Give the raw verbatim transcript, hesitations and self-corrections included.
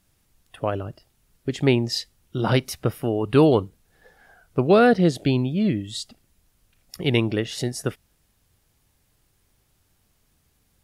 twilight, which means light before dawn. The word has been used in English since the